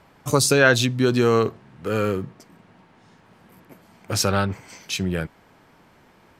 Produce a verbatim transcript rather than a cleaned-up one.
خواستای عجیب بیاد یا مثلا چی میگن